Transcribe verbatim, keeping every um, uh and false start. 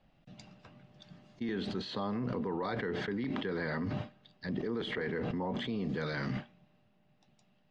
He is the son of the writer Philippe Delerme and illustrator Martine Delerme.